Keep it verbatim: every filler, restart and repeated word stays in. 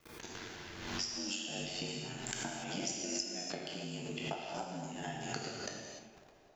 Слушай, Афина, а есть ли у тебя какие-нибудь похабные анекдоты?